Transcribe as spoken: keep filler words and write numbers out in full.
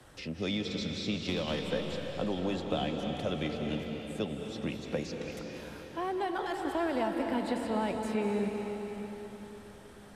Who are used to some C G I effects and all the whiz-bang from television and film screens, basically? Uh, no, not necessarily. I think I just like to